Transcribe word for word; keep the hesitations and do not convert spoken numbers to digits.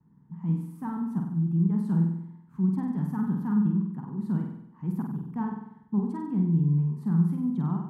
係三十二點一歲，父親就三十三點九歲。喺十年間，母親嘅年齡上升咗